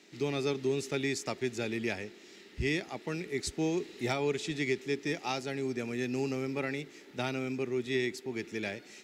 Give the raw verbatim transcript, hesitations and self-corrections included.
दोन हजार दोन साली स्थापित झालेली आहे। हे आपण एक्सपो ह्या वर्षी जे घेतले ते आज आणि उद्या म्हणजे नऊ नोव्हेंबर आणि दहा नोव्हेंबर रोजी हे एक्सपो घेतलेले आहे।